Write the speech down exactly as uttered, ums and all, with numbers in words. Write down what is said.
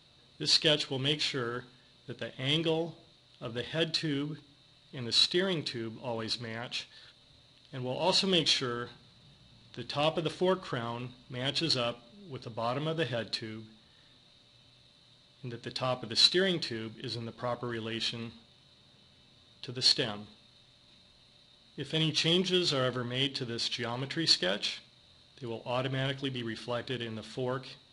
This sketch will make sure that the angle of the head tube and the steering tube always match, and we'll also make sure the top of the fork crown matches up with the bottom of the head tube, and that the top of the steering tube is in the proper relation to the stem. If any changes are ever made to this geometry sketch, they will automatically be reflected in the fork